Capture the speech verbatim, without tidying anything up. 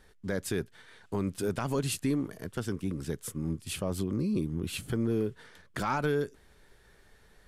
That's it. Und äh, da wollte ich dem etwas entgegensetzen. Und ich war so, nee, ich finde gerade